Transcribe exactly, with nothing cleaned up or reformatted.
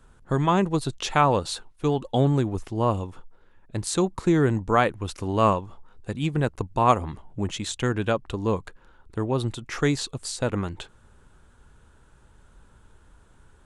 Her mind was a chalice filled only with love, and so clear and bright was the love that even at the bottom, when she stirred it up to look, there wasn't a trace of sediment.